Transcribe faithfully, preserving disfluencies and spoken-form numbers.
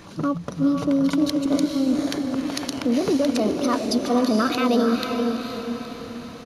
I'll be going to switch my phone. It really good to have to, for them to not have any